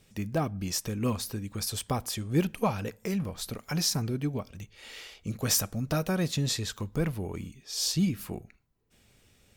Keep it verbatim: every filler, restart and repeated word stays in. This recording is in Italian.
di Dubbist, l'host di questo spazio virtuale, e il vostro Alessandro Dioguardi. In questa puntata recensisco per voi Sifu.